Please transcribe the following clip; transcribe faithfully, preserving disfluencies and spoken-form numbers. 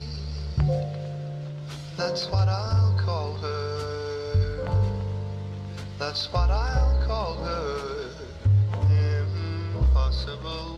That's what I'll call her. That's what I'll call her. Impossible.